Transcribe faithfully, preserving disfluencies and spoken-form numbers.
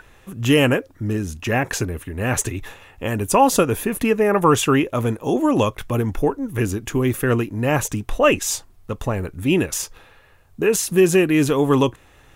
Janet, Miz Jackson if you're nasty, and it's also the fiftieth anniversary of an overlooked but important visit to a fairly nasty place, the planet Venus. This visit is overlooked